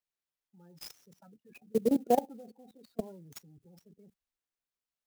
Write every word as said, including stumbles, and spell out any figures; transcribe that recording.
Mas você sabe que eu cheguei bem perto das construções, assim, então você tem